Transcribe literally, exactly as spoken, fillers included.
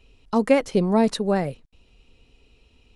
I'll get him right away.